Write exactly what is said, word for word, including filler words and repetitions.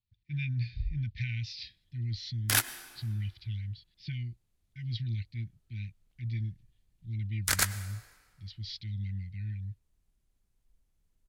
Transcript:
And then in the past, there was some, some rough times. So I was reluctant, but I didn't want to be rude. This was still my mother, and